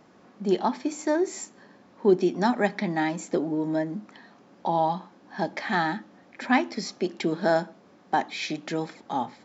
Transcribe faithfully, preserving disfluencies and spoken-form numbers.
The officers, who did not recognize the woman or her car, tried to speak to her, but she drove off.